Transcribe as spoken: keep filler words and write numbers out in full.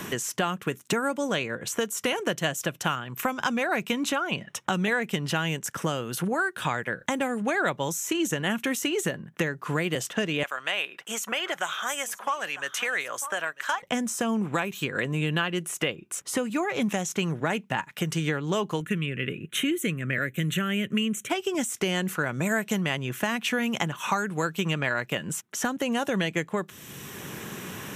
is stocked with durable layers that stand the test of time from American Giant. American Giant's clothes work harder and are wearable season after season. Their greatest hoodie ever made is made of the highest quality materials that are cut and sewn right here in the United States. So you're investing right back into your local community. Choosing American Giant means taking a stand for American manufacturing and hardworking Americans, something other megacorp